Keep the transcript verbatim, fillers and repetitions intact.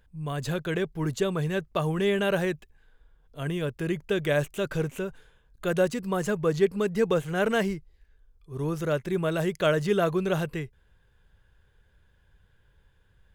माझ्याकडे पुढच्या महिन्यात पाहुणे येणार आहेत आणि अतिरिक्त गॅसचा खर्च कदाचित माझ्या बजेटमध्ये बसणार नाही. रोज रात्री मला ही काळजी लागून राहते.